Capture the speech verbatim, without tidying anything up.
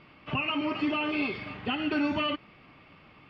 പണം ഊറ്റി വാങ്ങി രണ്ട് രൂപ